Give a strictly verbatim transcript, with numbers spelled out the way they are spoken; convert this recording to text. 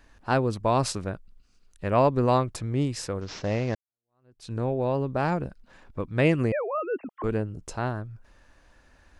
I was boss of it. It all belonged to me, so to say, and I wanted to know all about it. But mainly I wanted to put in the time.